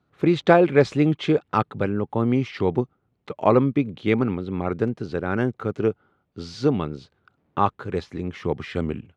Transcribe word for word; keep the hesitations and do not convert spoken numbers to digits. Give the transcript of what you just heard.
Free style wrestling چھِ اکھ بین الاقوٲمی شُعبہٕ تہٕ اولمپک گیمَن منٛز مردن تہٕ زنانَن خٲطرٕ زٕ منٛز اکھ ریسلنگ شُعبہٕ شٲمِل۔